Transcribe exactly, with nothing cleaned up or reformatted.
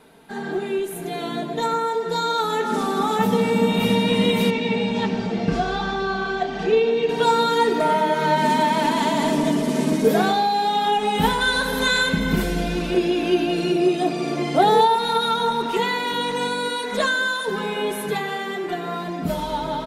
We stand on guard for thee. God keep our land glorious and free. Oh, Canada, we stand on guard.